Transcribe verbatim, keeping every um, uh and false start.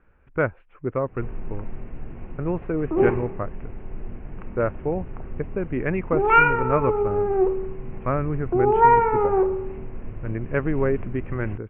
is best with our principles, and also with general practice. Therefore, if there be any question of another plan, the plan we have mentioned is the best, and in every way to be commended.